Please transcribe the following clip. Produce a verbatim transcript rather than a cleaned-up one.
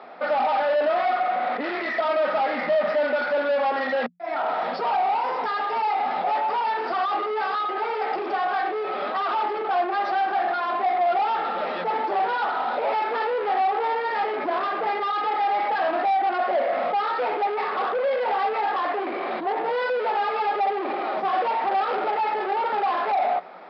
कहा है ये लोग इनकी तानाशाही देश के अंदर चलने वाली नहीं।